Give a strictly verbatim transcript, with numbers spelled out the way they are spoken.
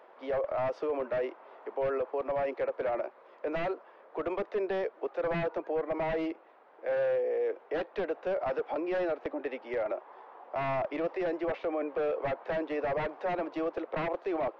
ഈ അസുഖമുണ്ടായി. ഇപ്പോൾ പൂർണ്ണമായും കിടപ്പിലാണ്. എന്നാൽ കുടുംബത്തിൻ്റെ ഉത്തരവാദിത്വം പൂർണ്ണമായി ഏറ്റെടുത്ത് അത് ഭംഗിയായി നടത്തിക്കൊണ്ടിരിക്കുകയാണ്. ഇരുപത്തി അഞ്ച് വർഷം മുൻപ് വാഗ്ദാനം ചെയ്ത വാഗ്ദാനം ജീവിതത്തിൽ പ്രാവർത്തികമാക്കി.